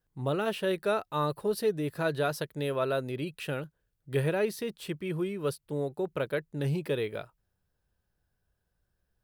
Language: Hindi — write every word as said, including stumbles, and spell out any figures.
मलाशय का आँखों से देखा जा सकने वाला निरीक्षण गहराई से छिपी हुई वस्तुओं को प्रकट नहीं करेगा।